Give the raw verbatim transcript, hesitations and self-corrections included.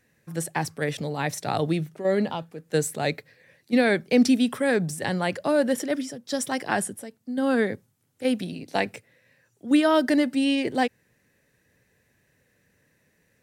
this aspirational lifestyle. We've grown up with this, like, you know, M T V Cribs and like, oh, the celebrities are just like us. It's like, no, baby, like we are going to be like,